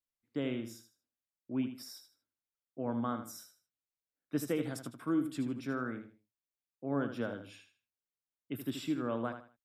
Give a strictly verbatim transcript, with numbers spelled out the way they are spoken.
days, weeks, or months. The state has to prove to a jury or a judge if the shooter elect